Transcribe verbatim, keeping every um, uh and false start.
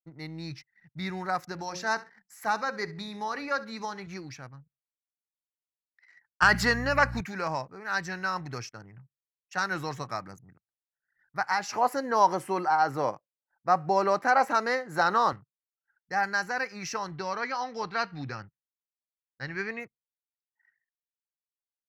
نیک بیرون رفته باشد سبب بیماری یا دیوانگی او شوند. اجنه و کوتوله ها، ببین اجنه هم بود داشتن اینا چند هزار سال قبل از میلاد، و اشخاص ناقص الاعضا و بالاتر از همه زنان در نظر ایشان دارای آن قدرت بودند. یعنی ببینید